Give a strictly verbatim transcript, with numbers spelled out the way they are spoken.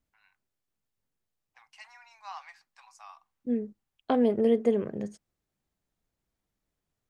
でもキャニオニングは雨降ってもさ、うん。雨濡れてるもんだって。